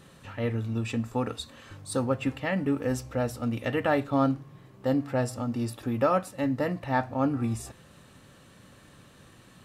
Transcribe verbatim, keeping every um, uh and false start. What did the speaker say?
high resolution photos. So what you can do is press on the edit icon, then press on these three dots and then tap on reset.